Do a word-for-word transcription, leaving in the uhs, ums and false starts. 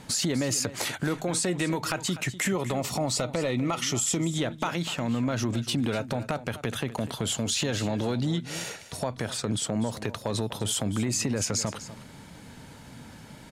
C M S. Le Conseil démocratique kurde en France appelle à une marche ce midi à Paris en hommage aux victimes de l'attentat perpétré contre son siège vendredi. Trois personnes sont mortes et trois autres sont blessées. L'assassin